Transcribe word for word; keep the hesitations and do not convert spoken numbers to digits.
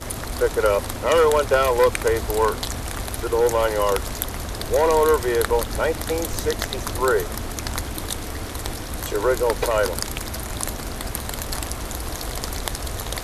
pick it up. I already went down, looked, paid for it, did the whole nine yards. One owner vehicle, nineteen sixty-three. It's the original title.